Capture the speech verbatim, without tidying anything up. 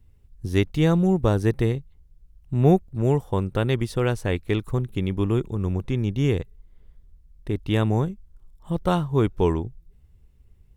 যেতিয়া মোৰ বাজেটে মোক মোৰ সন্তানে বিচৰা চাইকেলখন কিনিবলৈ অনুমতি নিদিয়ে তেতিয়া মই হতাশ হৈ পৰোঁ।